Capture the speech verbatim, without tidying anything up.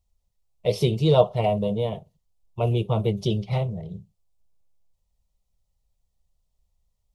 ไอ้สิ่งที่เราแพลนไปเนี่ยมันมีความเป็นจริงแค่ไหน